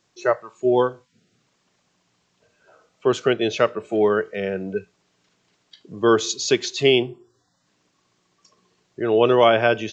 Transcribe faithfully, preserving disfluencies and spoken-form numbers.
chapter four. First Corinthians chapter four and verse sixteen. You're going to wonder why I had you